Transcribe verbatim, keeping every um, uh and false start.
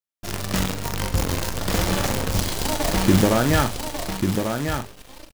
Підрання, підрання.